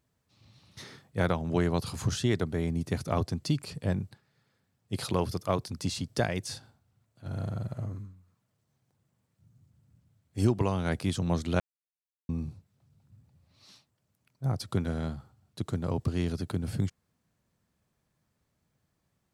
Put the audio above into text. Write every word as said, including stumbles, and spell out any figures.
Ja, dan word je wat geforceerd. Dan ben je niet echt authentiek. En ik geloof dat authenticiteit uh, heel belangrijk is om als leider ja, te kunnen, te kunnen opereren, te kunnen functioneren.